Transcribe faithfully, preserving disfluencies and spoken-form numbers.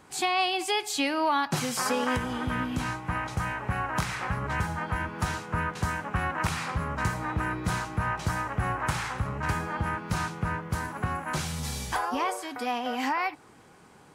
change that you want to see. Yesterday hurt